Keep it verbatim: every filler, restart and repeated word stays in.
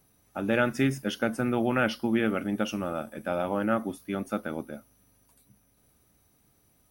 Alderantziz, eskatzen duguna eskubide berdintasuna da, eta dagoena guztiontzat egotea.